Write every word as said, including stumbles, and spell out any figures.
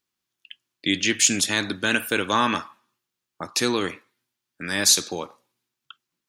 The Egyptians had the benefit of armour, artillery and air support.